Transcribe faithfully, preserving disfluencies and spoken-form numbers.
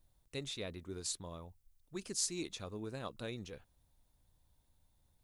Then she added with a smile, "We could see each other without danger."